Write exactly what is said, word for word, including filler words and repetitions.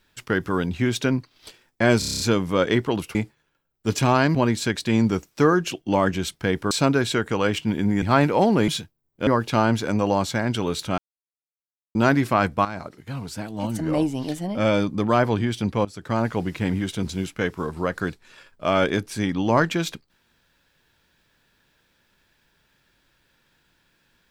newspaper in Houston. As of uh, April of the Time, twenty sixteen, the third largest paper, Sunday circulation in the behind only the New York Times and the Los Angeles Times. ninety-five buyout. God, it was that long That's ago. It's amazing, isn't it? Uh, the rival Houston Post, the Chronicle, became Houston's newspaper of record. Uh, it's the largest